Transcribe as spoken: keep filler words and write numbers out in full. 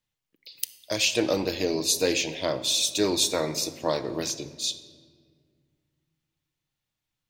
Ashton-under-Hill Station House still stands as a private residence.